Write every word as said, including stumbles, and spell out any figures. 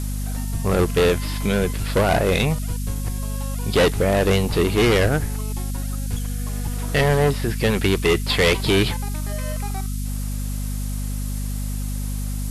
A little bit of smooth flying. Get right into here. And this is gonna be a bit tricky.